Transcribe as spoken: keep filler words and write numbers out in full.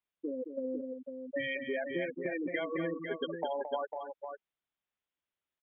The Afghanistan government is a fall apart.